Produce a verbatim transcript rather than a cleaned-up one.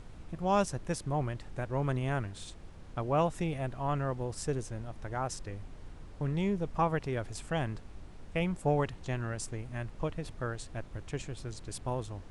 It was at this moment that Romanianus, a wealthy and honorable citizen of Tagaste, who knew the poverty of his friend, came forward generously and put his purse at Patricius's disposal.